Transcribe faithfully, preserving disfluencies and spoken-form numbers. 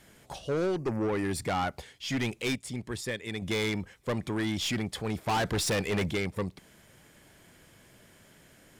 cold the Warriors got, shooting eighteen percent in a game from three, shooting twenty-five percent in a game from three.